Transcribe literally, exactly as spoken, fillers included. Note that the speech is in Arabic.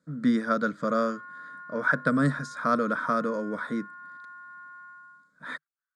بهذا الفراغ، أو حتى ما يحس حاله لحاله أو وحيد.